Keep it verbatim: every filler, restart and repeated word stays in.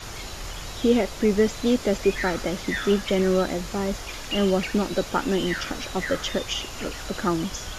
He had previously testified that he gave general advice and was not the partner in charge of the church accounts.